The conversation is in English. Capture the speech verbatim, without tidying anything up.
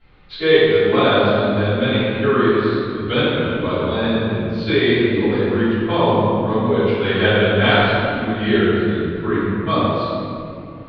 Escaped at last, and had many curious adventures by land and sea, until they reached home, from which they had been absent two years and three months.